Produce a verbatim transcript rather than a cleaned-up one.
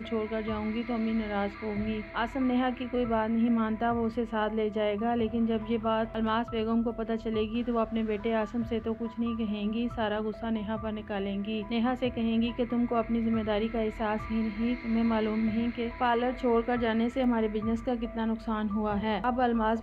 छोड़कर जाऊंगी तो अम्मी नाराज होंगी। आसिम नेहा की कोई बात नहीं मानता, वो उसे साथ ले जाएगा, लेकिन जब ये बात अलमास बेगम को पता चलेगी तो वो अपने बेटे आसिम से तो कुछ नहीं कहेंगी, सारा गुस्सा नेहा पर निकालेंगी। नेहा से कहेंगी कि तुमको अपनी जिम्मेदारी का एहसास ही नहीं, तुम्हें मालूम नहीं कि पार्लर छोड़कर जाने से हमारे बिजनेस का कितना नुकसान हुआ है। अब अलमास